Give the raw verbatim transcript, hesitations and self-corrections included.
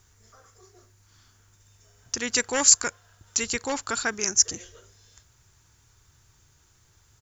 третьяковка хабенский